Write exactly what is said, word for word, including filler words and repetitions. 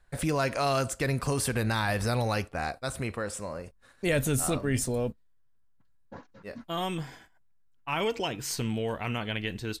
I feel like, oh, it's getting closer to Knives. I don't like that. That's me personally. Yeah, it's a slippery um, slope. Yeah. Um, I would like some more. I'm not going to get into this